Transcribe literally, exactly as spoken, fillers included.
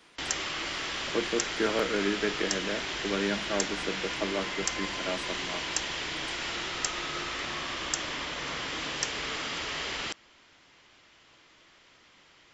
От ортуйаҕа өрүү бэргэһэлээх, улайыйан хаалбыт сырдык халлаан кыахтыы чараас саннаабыт